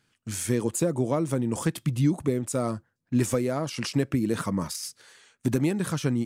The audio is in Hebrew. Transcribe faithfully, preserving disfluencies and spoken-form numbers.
ורוצה הגורל ואני נוחת בדיוק באמצע לוויה של שני פעילי חמאס. ודמיין לך שאני